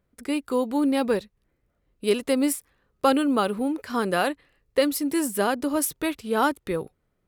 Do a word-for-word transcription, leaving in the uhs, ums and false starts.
گٔیہ قوبوٗ نیبر ییٚلہ تٔمس پنن مرحوٗم خانٛدار تٔمۍ سٕنٛدس زا دۄہس پٮ۪ٹھ یاد پیوٚو۔